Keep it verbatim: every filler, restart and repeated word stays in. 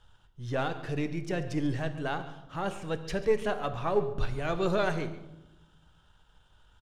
या खरेदीच्या जिल्ह्यातला हा स्वच्छतेचा अभाव भयावह आहे.